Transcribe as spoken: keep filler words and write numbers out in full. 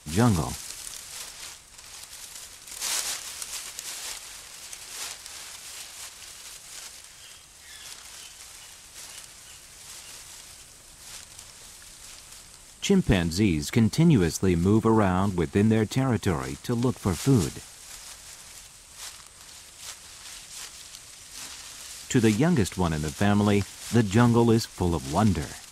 jungle, chimpanzees continuously move around within their territory to look for food. To the youngest one in the family, the jungle is full of wonder.